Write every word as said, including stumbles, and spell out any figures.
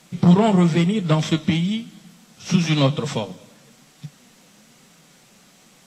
Ils pourront revenir dans ce pays sous une autre forme.